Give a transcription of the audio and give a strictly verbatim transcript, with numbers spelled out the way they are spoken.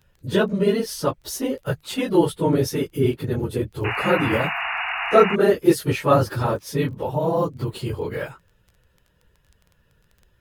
जब मेरे सबसे अच्छे दोस्तों में से एक ने मुझे धोखा दिया तब मैं इस विश्वासघात से बहुत दुखी हो गया।